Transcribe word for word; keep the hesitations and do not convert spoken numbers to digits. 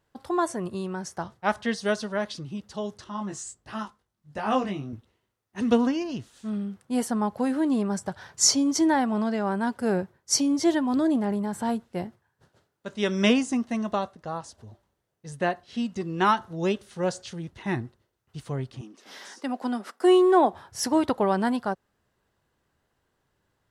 トマスに言いました。After his resurrection, he told Thomas, stop doubting and believe. うん、イエス様はこういうふうに言いました。信じないものではなく、信じるものになりなさいって。But the amazing thing about the gospel is that he did not wait for us to repent before he came to us. でもこの福音のすごいところは何か。